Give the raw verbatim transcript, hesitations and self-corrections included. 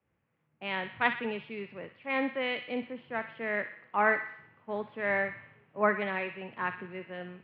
and pressing issues with transit, infrastructure, arts, culture, organizing, activism,